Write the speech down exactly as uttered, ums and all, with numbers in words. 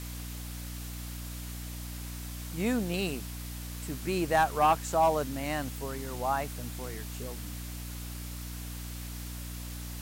You need to be that rock-solid man for your wife and for your children.